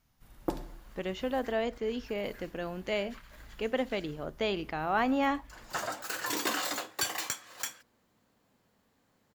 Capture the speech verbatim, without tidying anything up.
Pero yo la otra vez te dije, te pregunté, ¿qué preferís? ¿Hotel, cabaña